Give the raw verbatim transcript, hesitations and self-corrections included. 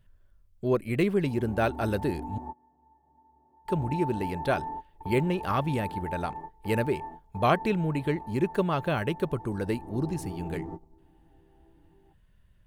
ஓர் இடைவெளி இருந்தால் அல்லது முடியவில்லை என்றால் எண்ணெய் ஆவியாகிவிடலாம், எனவே பாட்டில் மூடிகள் இறுக்கமாக அடைக்கப்பட்டுள்ளதை உறுதி செய்யுங்கள்.